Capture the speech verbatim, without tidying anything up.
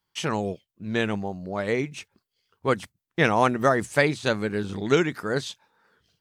national minimum wage, which, you know, on the very face of it is ludicrous.